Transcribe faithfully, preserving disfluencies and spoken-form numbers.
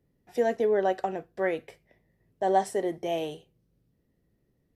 I feel like they were like on a break that lasted a day.